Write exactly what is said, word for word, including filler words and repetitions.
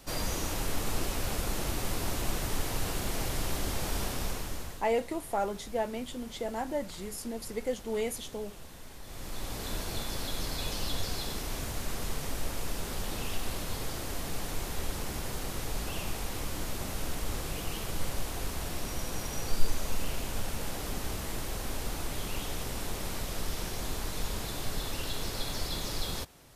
Aí é o que eu falo, antigamente não tinha nada disso, né? Você vê que as doenças estão...